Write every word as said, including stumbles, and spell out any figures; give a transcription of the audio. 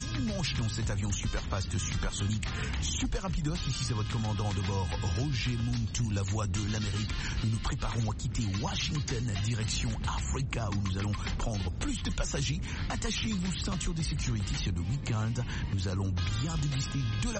Dimanche dans cet avion super fast, supersonique, super rapidos. Ici c'est votre commandant de bord, Roger Muntu, la voix de l'Amérique. Nous nous préparons à quitter Washington, direction Africa, où nous allons prendre plus de passagers. Attachez vos ceintures de sécurité, c'est le week-end. Nous allons bien déguster de la